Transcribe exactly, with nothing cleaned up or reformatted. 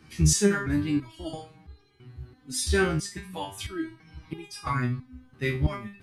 Consider mending the hole. The stones could fall through any time they wanted.